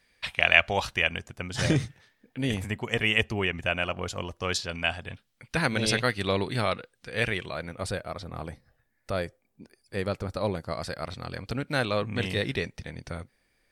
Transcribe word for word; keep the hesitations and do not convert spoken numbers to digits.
häkäillä ja pohtia nyt tämmöisiä niin. niin kuin eri etuja, mitä näillä voisi olla toisensa nähden. Tähän mennessä niin. kaikilla on ollut ihan erilainen asearsenaali, tai ei välttämättä ollenkaan asearsenaalia, mutta nyt näillä on niin. melkein identtinen, niin tämä